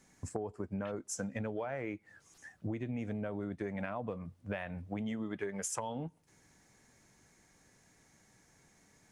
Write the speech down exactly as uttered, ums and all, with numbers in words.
and forth with notes. And in a way, we didn't even know we were doing an album then. We knew we were doing a song.